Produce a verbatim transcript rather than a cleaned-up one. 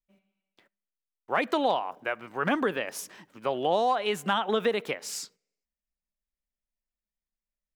Write the law. Remember this. The law is not Leviticus.